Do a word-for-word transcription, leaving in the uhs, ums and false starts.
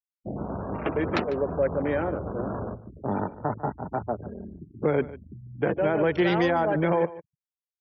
Basically looks like a Miata, huh? But that's not like any Miata, no.